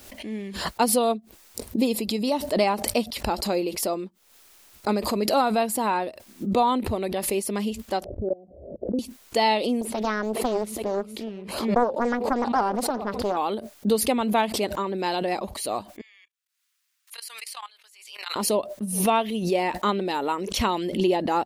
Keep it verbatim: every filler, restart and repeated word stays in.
Mm. Alltså, vi fick ju veta det att Ecpat har ju liksom ja, men kommit över så här barnpornografi som har hittat på Twitter, Instagram, Facebook. Mm. Och om man kommer över sånt material, då ska man verkligen anmäla det också. Mm. För som vi sa nu precis innan, alltså varje anmälan kan leda